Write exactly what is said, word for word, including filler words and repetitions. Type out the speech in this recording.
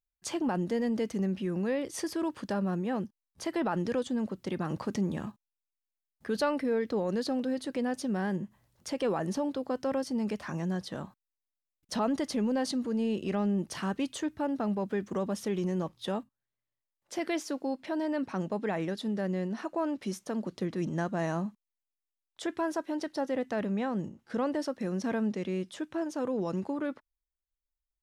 책 만드는 데 드는 비용을 스스로 부담하면 책을 만들어주는 곳들이 많거든요. 교정 교열도 어느 정도 해주긴 하지만 책의 완성도가 떨어지는 게 당연하죠. 저한테 질문하신 분이 이런 자비 출판 방법을 물어봤을 리는 없죠. 책을 쓰고 펴내는 방법을 알려준다는 학원 비슷한 곳들도 있나 봐요. 출판사 편집자들에 따르면 그런 데서 배운 사람들이 출판사로 원고를